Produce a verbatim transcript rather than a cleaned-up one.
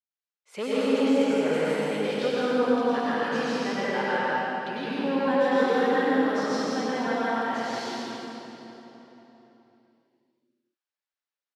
生理現象で人の動きが激しくなれば、流行が広がるなどの心配もあったし、